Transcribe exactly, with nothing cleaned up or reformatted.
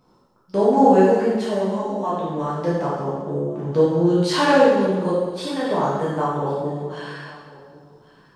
너무 외국인처럼 하고 가도 뭐 안 된다 그러고 뭐 너무 차려입는 것 티 내도 안 된다 그러고